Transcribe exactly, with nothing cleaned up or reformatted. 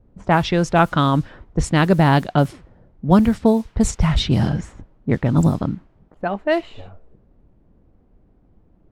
pistachios dot com to snag a bag of wonderful pistachios. You're going to love them. Selfish? Yeah.